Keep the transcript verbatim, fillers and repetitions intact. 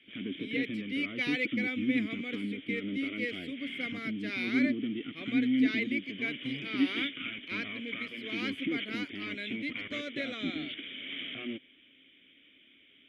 PhD कार्यक्रम में हमर स्वीकृति के शुभ समाचार हमर चालिक गति आ आत्मविश्वास बढ़ा आनंदित क देलक।